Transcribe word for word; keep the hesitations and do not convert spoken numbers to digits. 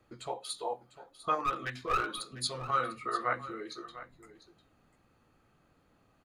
The top stop permanently closed and some homes were evacuated.